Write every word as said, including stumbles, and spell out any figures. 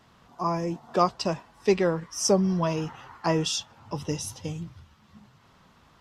I got to figure some way out of this thing.